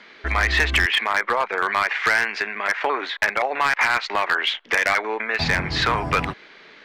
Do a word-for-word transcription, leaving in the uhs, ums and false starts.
My sisters, my brother, my friends and my foes, and all my past lovers, that I will miss them so, but